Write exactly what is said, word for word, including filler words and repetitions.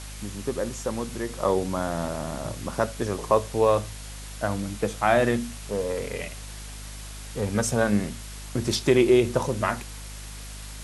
مش بتبقى لسه مدرك او ما ما خدتش الخطوة، او ما انتش عارف آه، آه، مثلا بتشتري ايه، تاخد معاك